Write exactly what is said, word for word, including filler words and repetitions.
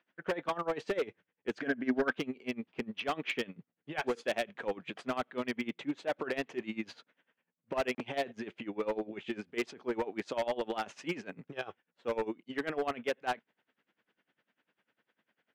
Craig Conroy say? It's going to be working in conjunction yes. with the head coach. It's not going to be two separate entities butting heads, if you will, which is basically what we saw all of last season. Yeah. So you're going to want to get that